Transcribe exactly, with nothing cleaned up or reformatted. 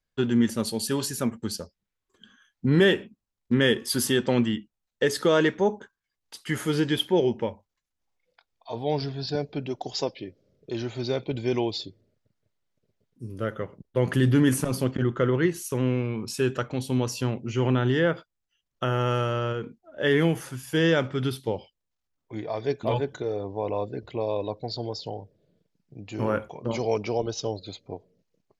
de deux mille cinq cents. C'est aussi simple que ça. Mais, mais ceci étant dit, est-ce qu'à l'époque, tu faisais du sport ou pas? Avant, je faisais un peu de course à pied et je faisais un peu de vélo aussi. D'accord. Donc, les deux mille cinq cents kilocalories sont, c'est ta consommation journalière euh, ayant f- fait un peu de sport. Oui, avec, Donc, avec, euh, voilà, avec la, la consommation du- ouais. Donc, durant, durant mes séances de sport.